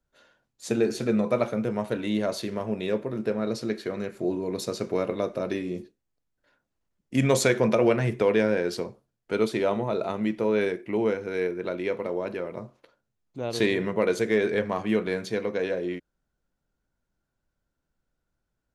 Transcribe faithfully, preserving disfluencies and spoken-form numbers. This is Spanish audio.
Se le, se le nota a la gente más feliz, así, más unido por el tema de la selección y el fútbol, o sea, se puede relatar y, y no sé, contar buenas historias de eso. Pero si vamos al ámbito de clubes de, de la Liga Paraguaya, ¿verdad? Claro, Sí, sí. me parece que es más violencia lo que hay ahí.